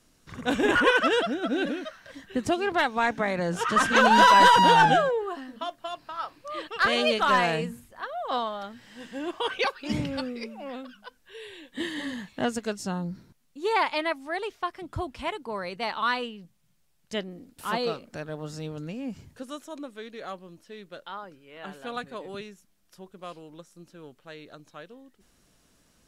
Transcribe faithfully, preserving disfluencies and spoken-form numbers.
They're talking about vibrators. Just so you guys know. Pop, pop, pop. There you, you guys. Go. Oh. That was a good song. Yeah, and a really fucking cool category that I didn't. Forgot I that it was even there. Because it's on the Voodoo album too. But oh yeah, I, I feel like Voodoo. I always talk about or listen to or play Untitled.